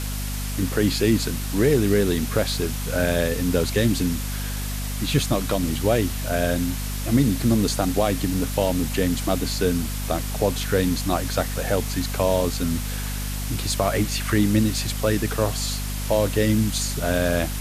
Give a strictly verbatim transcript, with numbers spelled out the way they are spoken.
in pre-season. Really, really impressive uh, in those games, and he's just not gone his way. Um, I mean, you can understand why, given the form of James Maddison. That quad strain's not exactly helped his cause, and I think it's about eighty-three minutes he's played across four games. Uh,